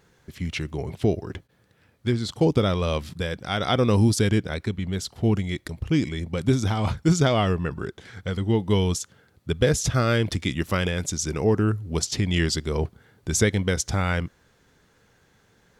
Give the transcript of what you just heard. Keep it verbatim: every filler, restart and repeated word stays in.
the future going forward. There's this quote that I love that I, I don't know who said it. I could be misquoting it completely, but this is how this is how I remember it. And the quote goes, "The best time to get your finances in order was ten years ago. The second best time